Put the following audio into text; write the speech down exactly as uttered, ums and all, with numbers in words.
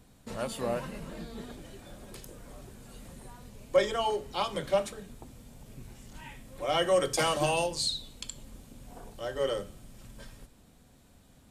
That's right. But you know, out in the country, when I go to town halls, when I go to